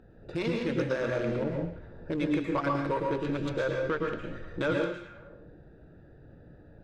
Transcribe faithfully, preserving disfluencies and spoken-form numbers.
Tension at that angle, and you can find the coefficient of static friction. Notice